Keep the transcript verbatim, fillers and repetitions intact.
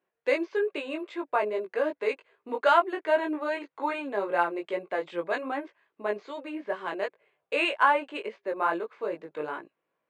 تٔمۍ سُنٛد ٹیم چھُ پننٮ۪ن قحطٕکۍ مُقابلہٕ کرن وٲلۍ کُلۍ نوٚوراونہٕ کٮ۪ن تجرُبن منٛز منصوٗبی ذہانت اے آیی کہِ استعمالُک فٲیدٕ تُلان۔